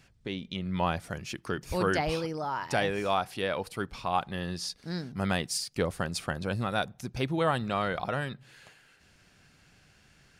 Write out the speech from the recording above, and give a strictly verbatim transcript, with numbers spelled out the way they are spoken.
be in my friendship group through or daily life, daily life, yeah, or through partners, mm. my mates' girlfriends, friends, or anything like that. The people where I know, I don't,